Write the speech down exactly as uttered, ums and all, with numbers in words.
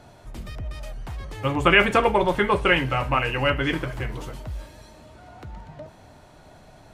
Nos gustaría ficharlo por doscientos treinta. Vale, yo voy a pedir trescientos, eh.